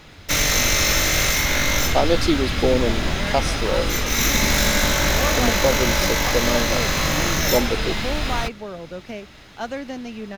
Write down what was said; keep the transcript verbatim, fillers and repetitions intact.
Bannerty was born in Castro, in the province of Cremona, Lombardy. The whole wide world, okay? Other than the United